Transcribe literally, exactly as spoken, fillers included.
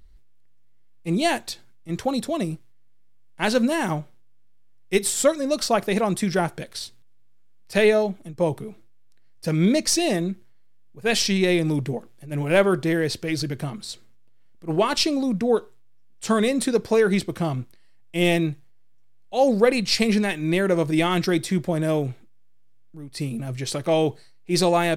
And yet, in twenty twenty, as of now, it certainly looks like they hit on two draft picks, Teo and Poku, to mix in with S G A and Lu Dort, and then whatever Darius Bazley becomes. But watching Lu Dort turn into the player he's become, and already changing that narrative of the Andre two point oh routine of just like, oh, he's a li-